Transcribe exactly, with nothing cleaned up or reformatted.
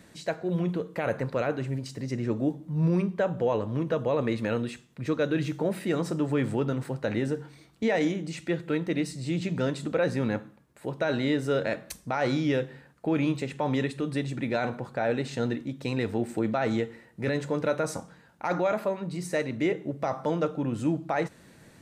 Destacou muito, cara, a temporada dois mil e vinte e três ele jogou muita bola, muita bola mesmo, era um dos jogadores de confiança do Vojvoda no Fortaleza, e aí despertou interesse de gigantes do Brasil, né? Fortaleza, é, Bahia, Corinthians, Palmeiras, todos eles brigaram por Caio Alexandre e quem levou foi Bahia, grande contratação. Agora falando de Série B, o Papão da Curuzu, o pai